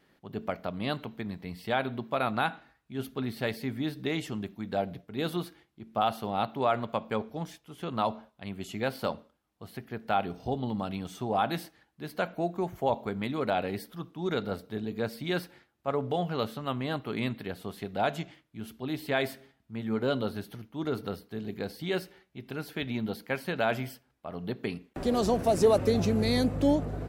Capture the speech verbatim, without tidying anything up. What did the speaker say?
O Departamento Penitenciário do Paraná e os policiais civis deixam de cuidar de presos e passam a atuar no papel constitucional à investigação. O secretário Rômulo Marinho Soares destacou que o foco é melhorar a estrutura das delegacias para o bom relacionamento entre a sociedade e os policiais, melhorando as estruturas das delegacias e transferindo as carceragens para o DEPEN. Aqui nós vamos fazer o atendimento